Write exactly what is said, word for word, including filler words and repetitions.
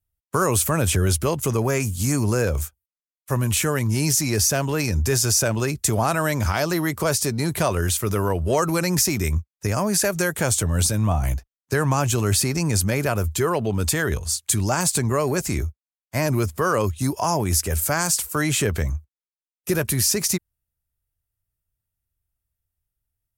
Burrow's furniture is built for the way you live. From ensuring easy assembly and disassembly to honoring highly requested new colors for their award-winning seating, they always have their customers in mind. Their modular seating is made out of durable materials to last and grow with you. And with Burrow, you always get fast, free shipping. Get up to sixty